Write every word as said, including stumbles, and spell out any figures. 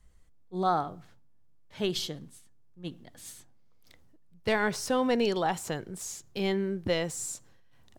love, patience, meekness. There are so many lessons in this